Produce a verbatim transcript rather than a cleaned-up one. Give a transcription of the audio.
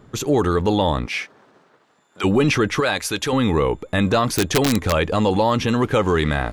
first order of the launch. The winch retracts the towing rope and docks the towing kite on the launch and recovery mat.